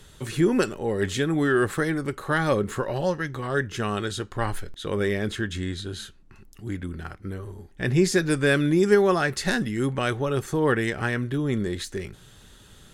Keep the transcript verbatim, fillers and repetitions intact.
Of human origin, we were afraid of the crowd, for all regard John as a prophet. So they answered Jesus, we do not know. And he said to them, neither will I tell you by what authority I am doing these things.